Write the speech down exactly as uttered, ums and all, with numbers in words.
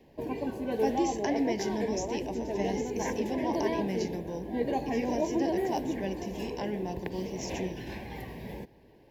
But this unimaginable state of affairs is even more unimaginable if you consider the club's relatively unremarkable history.